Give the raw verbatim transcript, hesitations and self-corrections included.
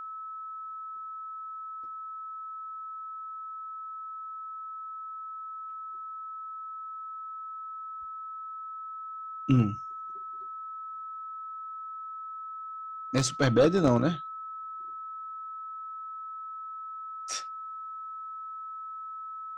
Hum. É Superbad não, né?